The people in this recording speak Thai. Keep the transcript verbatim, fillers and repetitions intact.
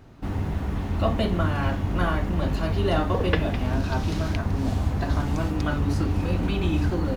ก็เป็นมานานเหมือนครั้งที่แล้วก็เป็นแบบนี้ครับที่มาหาคุณหมอแต่คราวนี้มันมันรู้สึกไม่ไม่ดีขึ้นเลย